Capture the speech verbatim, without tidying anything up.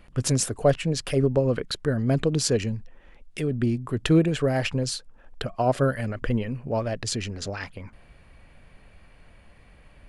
But since the question is capable of experimental decision, it would be gratuitous rashness to offer an opinion while that decision is lacking.